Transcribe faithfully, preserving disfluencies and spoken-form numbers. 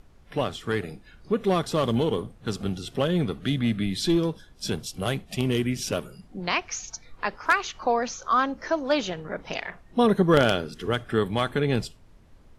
Plus rating. Whitlock's Automotive has been displaying the B B B seal since nineteen eighty-seven. Next, a crash course on collision repair. Monica Braz, Director of Marketing and